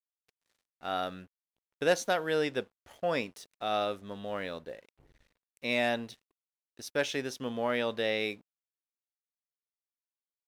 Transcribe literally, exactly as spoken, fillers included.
Um, but that's not really the point of Memorial Day. And especially this Memorial Day